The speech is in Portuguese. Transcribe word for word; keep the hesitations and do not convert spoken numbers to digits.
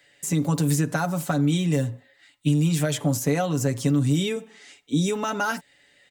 Assim, enquanto eu visitava a família em Lins Vasconcelos, aqui no Rio, e uma marca